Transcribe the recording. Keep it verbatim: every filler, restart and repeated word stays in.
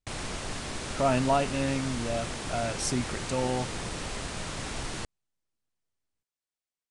Crying lightning, yeah, uh, secret door.